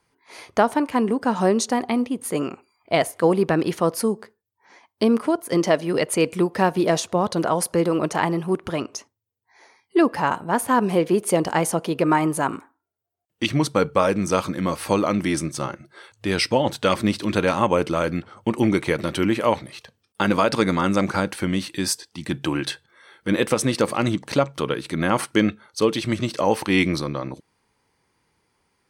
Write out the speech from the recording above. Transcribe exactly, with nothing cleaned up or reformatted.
Davon kann Luca Hollenstein ein Lied singen. Er ist Goalie beim E V Zug. Im Kurzinterview erzählt Luca, wie er Sport und Ausbildung unter einen Hut bringt. Luca, was haben Helvetia und Eishockey gemeinsam? Ich muss bei beiden Sachen immer voll anwesend sein. Der Sport darf nicht unter der Arbeit leiden und umgekehrt natürlich auch nicht. Eine weitere Gemeinsamkeit für mich ist die Geduld. Wenn etwas nicht auf Anhieb klappt oder ich genervt bin, sollte ich mich nicht aufregen, sondern